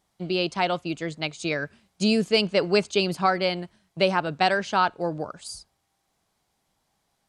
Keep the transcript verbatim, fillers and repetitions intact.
N B A title futures next year. Do you think that with James Harden, they have a better shot or worse?